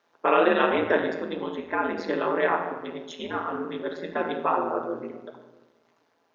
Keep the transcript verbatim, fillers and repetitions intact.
Parallelamente agli studi musicali si è laureato in medicina all'Università di Valladolid.